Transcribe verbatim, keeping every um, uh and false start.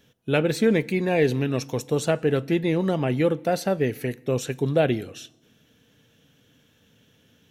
La versión equina es menos costosa pero tiene una mayor tasa de efectos secundarios.